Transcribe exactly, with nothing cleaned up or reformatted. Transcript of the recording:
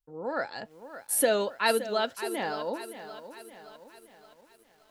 Aurora. So I would love to know